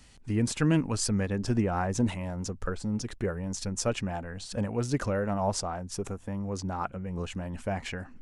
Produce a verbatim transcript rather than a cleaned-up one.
The instrument was submitted to the eyes and hands of persons experienced in such matters, and it was declared on all sides that the thing was not of English manufacture.